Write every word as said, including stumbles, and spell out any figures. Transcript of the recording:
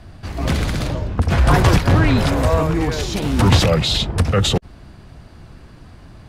I will free you from your shame. Precise. Excellent.